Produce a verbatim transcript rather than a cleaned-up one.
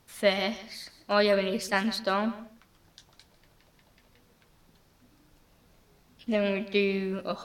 Fish. Oh yeah, we need sandstone. Then we do a